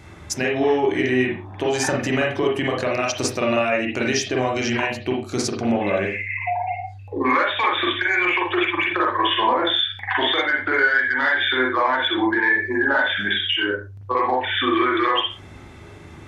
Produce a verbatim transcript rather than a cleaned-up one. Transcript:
с него или този сантимент, който има към нашата страна и предишните му ангажименти тук са помогнали? Лесно е състояние, защото е изключителен професионалист. Последните единайсет-дванайсет години, единайсет мисля, че работи с за израстване